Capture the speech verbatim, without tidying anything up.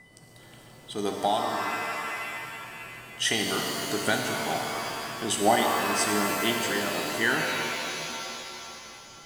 So the bottom chamber, the ventricle, is white. You can see an atrium up here.